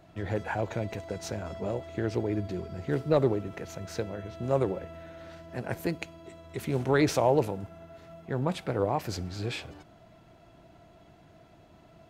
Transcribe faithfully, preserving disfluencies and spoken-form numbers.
In your head, how can I get that sound? Well, here's a way to do it. And here's another way to get something similar. Here's another way. And I think if you embrace all of them, you're much better off as a musician.